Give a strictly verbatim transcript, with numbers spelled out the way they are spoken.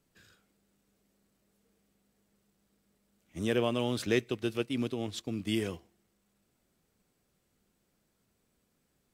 En Here, wanneer ons let op dit wat U met ons kom deel,